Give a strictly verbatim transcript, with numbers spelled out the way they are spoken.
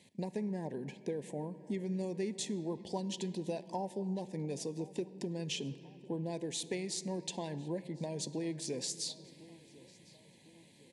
Nothing mattered, therefore, even though they too were plunged into that awful nothingness of the fifth dimension, where neither space nor time recognizably exists.